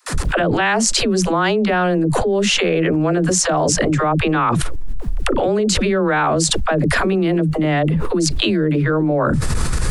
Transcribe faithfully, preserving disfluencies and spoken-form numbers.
But at last he was lying down in the cool shade in one of the cells and dropping off, but only to be aroused by the coming in of Ned, who was eager to hear more.